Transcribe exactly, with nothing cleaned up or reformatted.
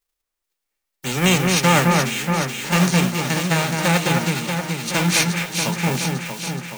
明命十二，安静参加嘉定乡试考试。